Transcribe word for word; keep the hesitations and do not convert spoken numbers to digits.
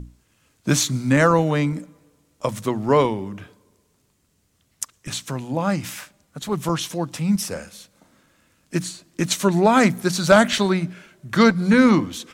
This narrowing of the road is for life. That's what verse fourteen says. It's, it's for life. This is actually good news.